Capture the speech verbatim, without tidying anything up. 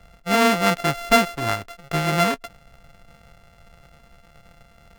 You all want your faith right, do you not?